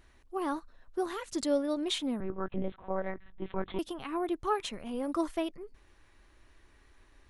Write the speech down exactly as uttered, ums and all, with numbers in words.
Well, we'll have to do a little missionary work in this quarter before taking our departure, eh, Uncle Phaeton?